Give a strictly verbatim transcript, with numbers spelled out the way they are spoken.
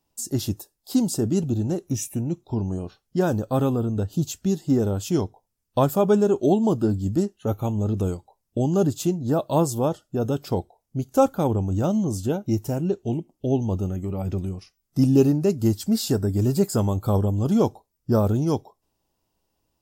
eşit. Kimse birbirine üstünlük kurmuyor. Yani aralarında hiçbir hiyerarşi yok. Alfabeleri olmadığı gibi rakamları da yok. Onlar için ya az var ya da çok. Miktar kavramı yalnızca yeterli olup olmadığına göre ayrılıyor. Dillerinde geçmiş ya da gelecek zaman kavramları yok. Yarın yok.